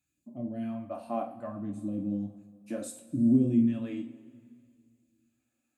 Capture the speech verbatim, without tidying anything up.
around the hot garbage label just willy-nilly.